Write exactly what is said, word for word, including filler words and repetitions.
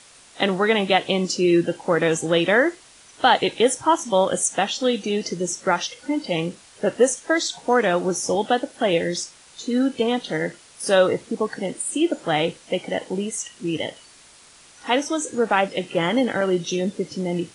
and we're going to get into the quartos later, but it is possible, especially due to this brushed printing, that this first quarto was sold by the players to Danter, so if people couldn't see the play, they could at least read it. Titus was revived again in early June fifteen ninety-four.